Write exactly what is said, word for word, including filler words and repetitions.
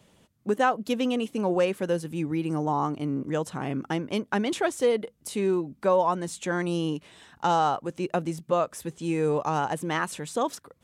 without giving anything away for those of you reading along in real time, I'm in, I'm interested to go on this journey uh, with the of these books with you uh, as Mass herself